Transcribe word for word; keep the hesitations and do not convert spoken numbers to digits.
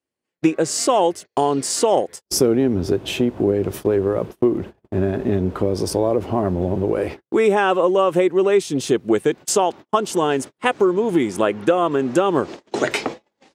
The assault on salt. Sodium is a cheap way to flavor up food and, and cause us a lot of harm along the way. We have a love-hate relationship with it. Salt punchlines pepper movies like Dumb and Dumber. Quick,